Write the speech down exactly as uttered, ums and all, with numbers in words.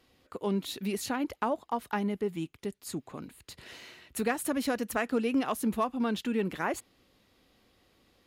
und wie es scheint auch auf eine bewegte Zukunft. Zu Gast habe ich heute zwei Kollegen aus dem Vorpommern-Studio in Greifswald.